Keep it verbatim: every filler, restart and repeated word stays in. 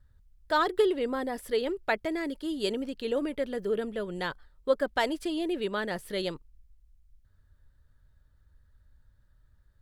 కార్గిల్ విమానాశ్రయం పట్టణానికి ఎనిమిది కిలోమీటర్ల దూరంలో ఉన్న ఒక పనిచేయని విమానాశ్రయం.